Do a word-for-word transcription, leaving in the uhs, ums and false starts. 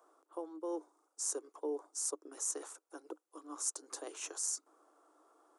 humble, simple, submissive, and unostentatious.